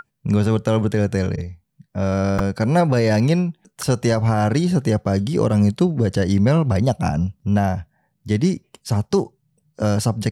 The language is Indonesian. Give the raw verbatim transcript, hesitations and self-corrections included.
Gak usah terlalu bertele-tele. Uh, karena bayangin setiap hari, setiap pagi orang itu baca email banyak kan. Nah, jadi satu uh, subjek